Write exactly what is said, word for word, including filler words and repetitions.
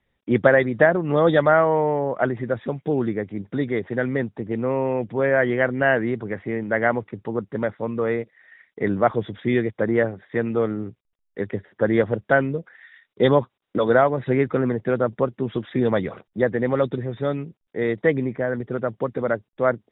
Y para evitar un nuevo llamado a licitación pública que implique finalmente que no pueda llegar nadie, porque así indagamos que un poco el tema de fondo es el bajo subsidio que estaría siendo el, el que estaría ofertando, hemos logrado conseguir con el Ministerio de Transporte un subsidio mayor. Ya tenemos la autorización eh, técnica del Ministerio de Transporte para actuar